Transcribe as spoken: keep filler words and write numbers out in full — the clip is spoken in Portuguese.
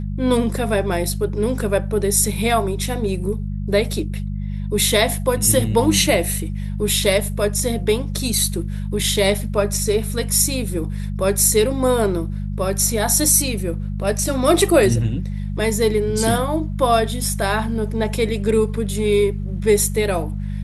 nunca vai mais, nunca vai poder ser realmente amigo da equipe. O chefe pode ser bom chefe, o chefe pode ser bem-quisto, o chefe pode ser flexível, pode ser humano, pode ser acessível, pode ser um monte de coisa. Uhum. Mas ele Sim. não pode estar no, naquele grupo de besterol.